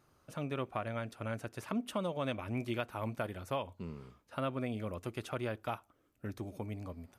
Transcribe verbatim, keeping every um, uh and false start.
상대로 발행한 전환사채 삼천억 원의 만기가 다음 달이라서 음. 산업은행이 이걸 어떻게 처리할까를 두고 고민인 겁니다.